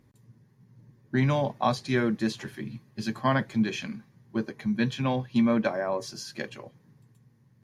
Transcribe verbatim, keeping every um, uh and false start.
Renal osteodystrophy is a chronic condition with a conventional hemodialysis schedule.